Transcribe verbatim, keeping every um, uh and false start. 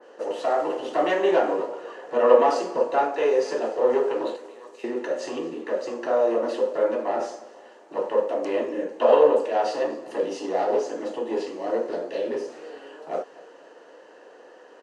forzarlos, pues también díganoslo. Pero lo más importante es el apoyo que hemos tenido aquí en CATSIN, y CATSIN cada día me sorprende más, doctor, también, eh, todo lo que hacen, felicidades en estos diecinueve planteles.